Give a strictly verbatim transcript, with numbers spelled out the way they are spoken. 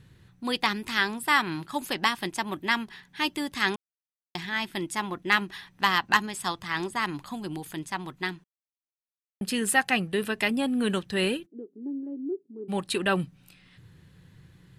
mười tám tháng giảm không phẩy ba phần trăm một năm, hai mươi tư tháng giảm hai phần trăm một năm và ba mươi sáu tháng giảm không phẩy một phần trăm một năm. Trừ gia cảnh đối với cá nhân người nộp thuế được nâng lên mức mười một triệu đồng.